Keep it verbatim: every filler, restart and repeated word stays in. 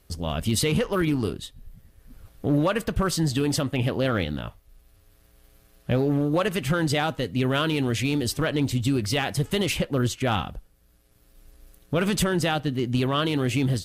law. If you say Hitler, you lose. Well, what if the person's doing something Hitlerian, though? What if it turns out that the Iranian regime is threatening to do exact to finish Hitler's job? What if it turns out that the, the Iranian regime has